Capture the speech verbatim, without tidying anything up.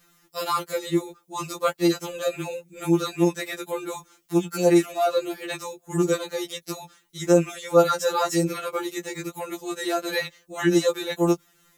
ಅನಾರ್ಕಲಿಯು ಒಂದು ಬಟ್ಟೆಯ ತುಂಡನ್ನು ನೂಲನ್ನು ತೆಗೆದುಕೊಂಡು ಪುಲ್ಕರಿ ರುಮಾಲನ್ನು ಹಿಡಿದು ಹುಡುಗನ ಕೈಗಿತ್ತು. ಇದನ್ನು ಯುವರಾಜ ರಾಜೇಂದ್ರನ ಬಳಿಗೆ ತೆಗೆದುಕೊಂಡು ಹೋದೆಯಾದರೆ ಒಳ್ಳೆಯ ಬೆಲೆ ಕೊಡು